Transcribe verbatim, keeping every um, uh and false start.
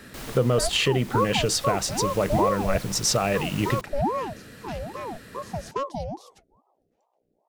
the most shitty, pernicious facets of like modern life and society. You could